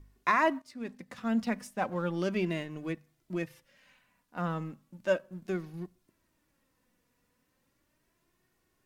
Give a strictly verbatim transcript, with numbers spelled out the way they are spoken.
add to it the context that we're living in with with um, the the